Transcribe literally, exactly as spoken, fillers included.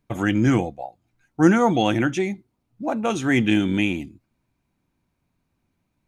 of renewable. Renewable energy, what does renew mean?